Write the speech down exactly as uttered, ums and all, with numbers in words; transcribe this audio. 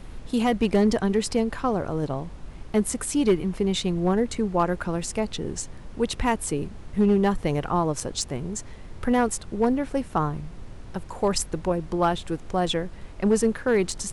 He had begun to understand color a little, and succeeded in finishing one or two watercolor sketches, which Patsy, who knew nothing at all of such things, pronounced wonderfully fine. Of course the boy blushed with pleasure, and was encouraged to